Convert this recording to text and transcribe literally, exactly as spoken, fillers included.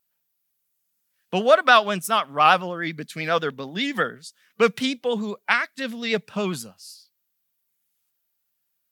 But what about when it's not rivalry between other believers, but people who actively oppose us?